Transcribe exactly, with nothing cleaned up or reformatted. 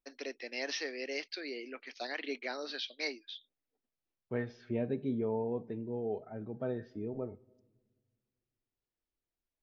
entretenerse, ver esto y los que están arriesgándose son ellos. Pues fíjate que yo tengo algo parecido, bueno,